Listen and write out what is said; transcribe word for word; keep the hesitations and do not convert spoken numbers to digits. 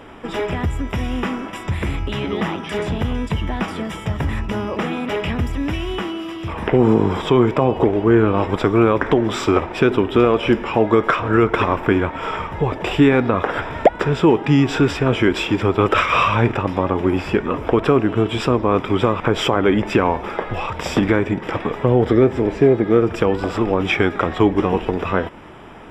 You got some things you'd like to change about yourself, but when it comes to me. 哦，终于到果味了啦！我整个人要冻死了。现在总之要去泡个卡热咖啡啦！哇，天哪！ 这是我第一次下雪骑车，真的太他妈的危险了！我叫女朋友去上班的途上还摔了一跤，哇，膝盖挺疼的。然后我整个，我现在整个脚趾是完全感受不到的状态。